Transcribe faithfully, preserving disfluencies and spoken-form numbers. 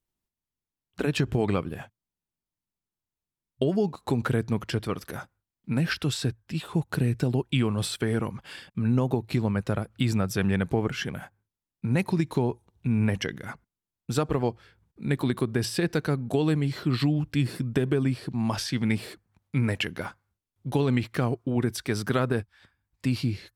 Treće poglavlje. Ovog konkretnog četvrtka nešto se tiho kretalo ionosferom, mnogo kilometara iznad zemljene površine. Nekoliko nečega. Zapravo, nekoliko desetaka golemih, žutih, debelih, masivnih nečega. Golemih kao uredske zgrade, tihih